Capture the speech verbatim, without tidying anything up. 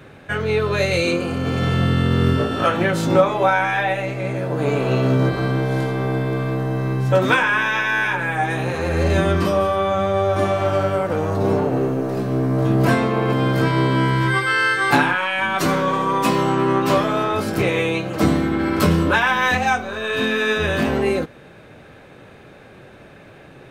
Carry me away on your snow white wings for my immortal home. I've almost gained my heavenly